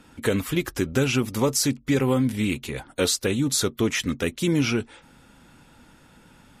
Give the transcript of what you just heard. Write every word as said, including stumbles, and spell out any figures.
Конфликты даже в двадцать первом веке остаются точно такими же,